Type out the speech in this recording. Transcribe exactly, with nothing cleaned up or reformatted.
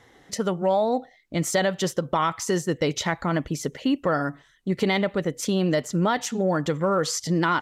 to the role, instead of just the boxes that they check on a piece of paper, you can end up with a team that's much more diverse to not